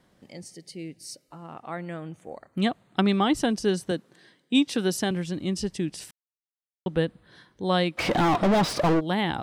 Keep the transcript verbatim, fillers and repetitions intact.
institutes uh, are known for. Yep. I mean, my sense is that each of the centers and institutes feel a little bit like uh, almost a lab.